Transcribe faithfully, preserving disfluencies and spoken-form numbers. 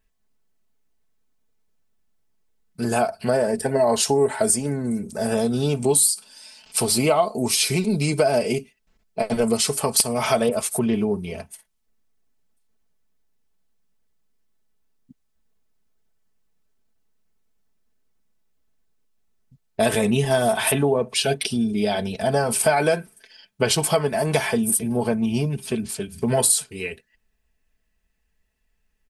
لا، ما تامر عاشور حزين، اغانيه بص فظيعه. وشيرين دي بقى ايه، انا بشوفها بصراحه لايقه في كل لون يعني. اغانيها حلوه بشكل يعني، انا فعلا بشوفها من انجح المغنيين في في في مصر يعني.